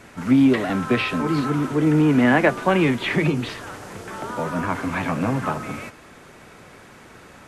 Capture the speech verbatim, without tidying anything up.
real ambitions. What do you, what do you, what do you mean, man? I got plenty of dreams. Well, then how come I don't know about them?